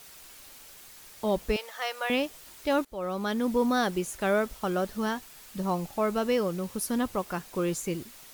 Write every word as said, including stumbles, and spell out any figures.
অপেনহাইমাৰে তেওঁৰ পৰমাণু বোমা আৱিষ্কাৰৰ ফলত হোৱা ধ্বংসৰ বাবে অনুশোচনা প্ৰকাশ কৰিছিল।